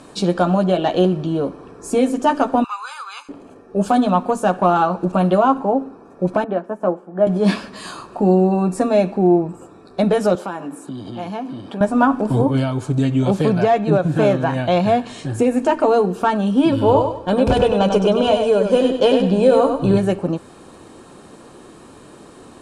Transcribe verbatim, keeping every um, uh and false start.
shirika moja la L D O. Siwezi taka kwamba wewe ufanye makosa kwa upande wako, upande wa sasa ufugaji kuseme ku embezzle funds. Mm-hmm. Ehe. Tunasema ufu, ya ufujaji wa fedha. Ufujaji wa fedha. Yeah. Ehe. Siwezi taka wewe ufanye hivyo, mm-hmm. na mimi bado ninategemea hiyo L D O iweze kuni